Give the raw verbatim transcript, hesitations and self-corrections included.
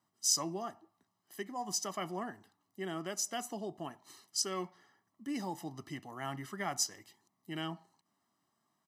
so what? Think of all the stuff I've learned. You know, that's that's the whole point. So be helpful to the people around you, for God's sake, you know?